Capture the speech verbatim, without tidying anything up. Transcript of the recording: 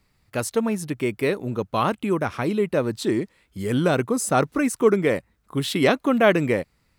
Customised கேக்க உங்க பார்ட்டியோட ஹைலைட்டா வச்சு எல்லாருக்கும் சர்ப்ரைஸ் கொடுங்க, குஷியா கொண்டாடுங்க.